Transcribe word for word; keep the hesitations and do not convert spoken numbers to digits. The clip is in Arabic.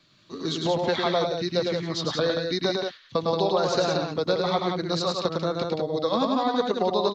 اسبوع في حلقه جديده في مسرحيه جديده، فالموضوع بقى سهل. فده اللي حابب الناس اكتر ان انت تبقى موجوده. اهم حاجه في الموضوع ده